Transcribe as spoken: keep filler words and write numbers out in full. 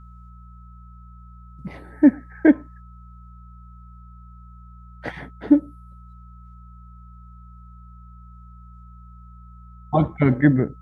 فكر كده.